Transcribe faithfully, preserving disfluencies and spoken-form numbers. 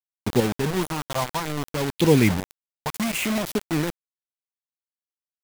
Autobuzul, tramvaiul sau troleibus. Poți fi și măsurile